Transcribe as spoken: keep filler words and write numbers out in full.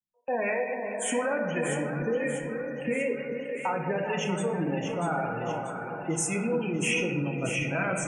è sulla gente che ha già deciso di vaccinare, che si riunisce di non vaccinarsi.